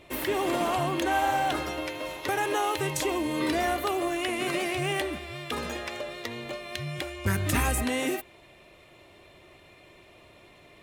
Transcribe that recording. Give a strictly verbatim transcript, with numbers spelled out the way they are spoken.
You wanna, but I know that you will never win. Baptize me.